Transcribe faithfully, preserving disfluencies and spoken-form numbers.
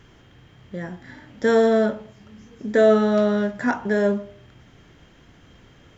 ya the the car the